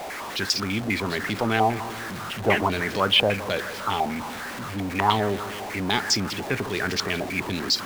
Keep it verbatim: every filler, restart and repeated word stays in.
just leave. These are my people now. Don't want any bloodshed, but um, we now, in that scene specifically, understand that Ethan was